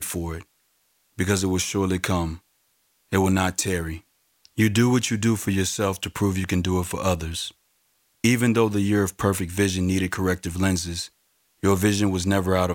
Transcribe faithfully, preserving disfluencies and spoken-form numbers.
for it, because it will surely come. It will not tarry. You do what you do for yourself to prove you can do it for others. Even though the year of perfect vision needed corrective lenses, your vision was never out of